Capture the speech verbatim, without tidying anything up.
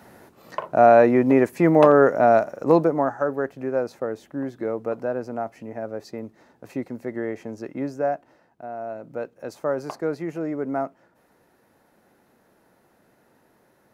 Uh, you'd need a few more, uh, a little bit more hardware to do that as far as screws go, but that is an option you have. I've seen a few configurations that use that. Uh, but as far as this goes, usually you would mount